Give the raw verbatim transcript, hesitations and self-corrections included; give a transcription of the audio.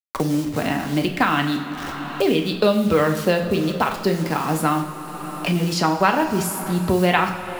comunque americani, e vedi home birth, quindi parto in casa, e noi diciamo guarda questi poveracci